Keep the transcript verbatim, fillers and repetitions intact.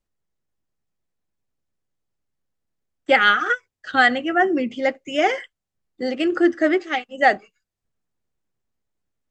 क्या? खाने के बाद मीठी लगती है लेकिन खुद कभी खाई नहीं जाती?